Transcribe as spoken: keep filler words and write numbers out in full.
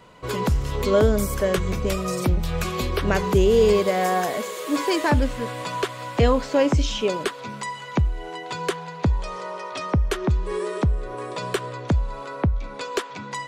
tem plantas e tem madeira. Não sei, sabe? Eu sou esse estilo.